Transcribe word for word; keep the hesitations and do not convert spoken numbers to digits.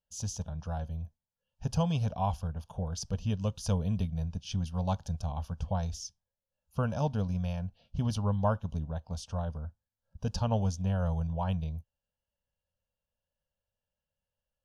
insisted on driving. Hitomi had offered, of course, but he had looked so indignant that she was reluctant to offer twice. For an elderly man, he was a remarkably reckless driver. The tunnel was narrow and winding.